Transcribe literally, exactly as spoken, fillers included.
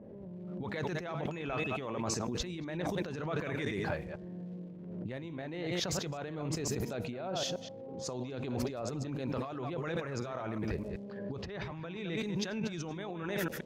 वो कहते थे आप अपने इलाके के उलमा से पूछे, ये मैंने खुद तजर्बा करके देखा है। यानी मैंने एक शख्स के बारे में उनसे इस्तिफ्ता किया, सऊदीया के मुफ्ती आजम जिनका इंतकाल हो गया, बड़े परहेजगार आलिम थे, वो थे हम्बली, लेकिन चंद चीज़ों में उन्होंने